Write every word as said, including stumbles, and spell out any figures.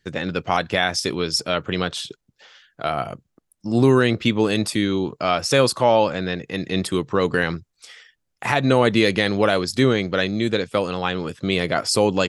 at the end of the podcast, it was uh, pretty much uh, luring people into a sales call and then in, into a program. Had no idea, again, what I was doing, but I knew that it felt in alignment with me. I got sold like